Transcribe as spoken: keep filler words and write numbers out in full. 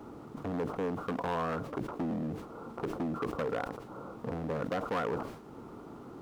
and the change from R to T to T for playback. And uh, that's why it was